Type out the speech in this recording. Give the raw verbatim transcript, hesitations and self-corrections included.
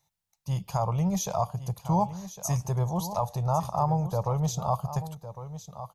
Die karolingische Architektur zielte bewusst auf die Nachahmung der römischen Architektur.